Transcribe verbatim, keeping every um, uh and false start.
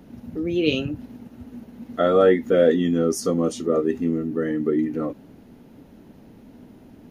reading. I like that you know so much about the human brain, but you don't